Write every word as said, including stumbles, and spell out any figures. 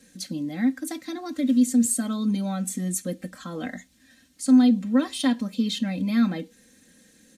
between there because I kind of want there to be some subtle nuances with the color. So my brush application right now, my